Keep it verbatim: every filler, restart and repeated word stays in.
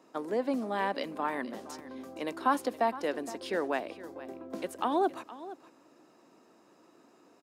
a living lab environment in a cost-effective and secure way. It's all a